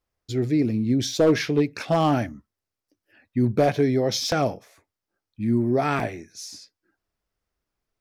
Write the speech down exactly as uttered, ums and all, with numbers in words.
is revealing. You socially climb. You better yourself. You rise.